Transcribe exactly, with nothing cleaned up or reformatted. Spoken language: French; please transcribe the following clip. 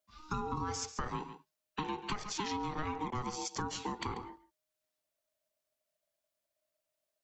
Ambroise Paré est le quartier général de la résistance locale.